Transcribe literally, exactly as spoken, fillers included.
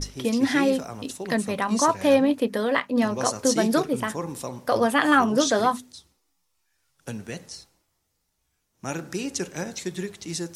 kiến hay cần phải đóng góp thêm ấy, thì tớ lại nhờ cậu tư vấn giúp thì sao? Cậu có sẵn lòng giúp tớ không?